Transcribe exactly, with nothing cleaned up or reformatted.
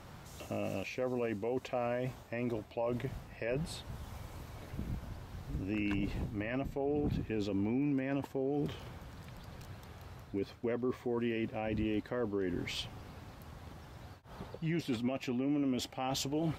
uh, Chevrolet bow tie angle plug heads. The manifold is a Moon manifold with Weber forty-eight I D A carburetors. Used as much aluminum as possible